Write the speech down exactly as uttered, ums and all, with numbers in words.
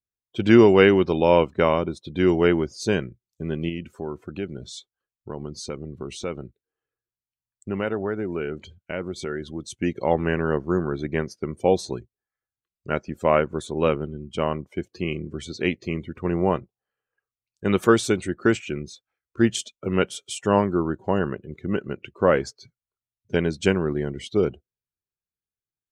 To do away with the law of God is to do away with sin and the need for forgiveness. Romans seven, verse seven. No matter where they lived, adversaries would speak all manner of rumors against them falsely. Matthew five, verse eleven, and John fifteen, verses eighteen through twenty-one. And the first century Christians preached a much stronger requirement and commitment to Christ than is generally understood.